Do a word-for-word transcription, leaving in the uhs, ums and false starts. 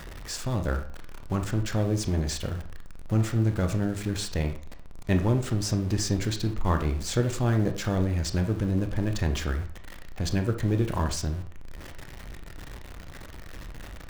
his father, one from Charlie's minister, one from the governor of your state, and one from some disinterested party certifying that Charlie has never been in the penitentiary, has never committed arson,